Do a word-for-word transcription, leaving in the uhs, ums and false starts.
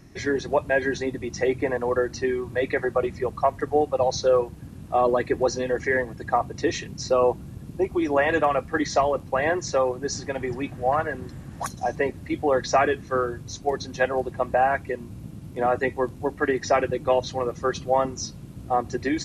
measures, what measures need to be taken in order to make everybody feel comfortable, but also uh, like it wasn't interfering with the competition. So I think we landed on a pretty solid plan. So this is going to be week one, and I think people are excited for sports in general to come back. And, you know, I think we're we're pretty excited that golf's one of the first ones um, to do